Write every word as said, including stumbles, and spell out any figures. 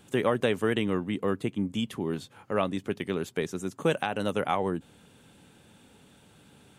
they are diverting or re- or taking detours around these particular spaces. It could add another hour.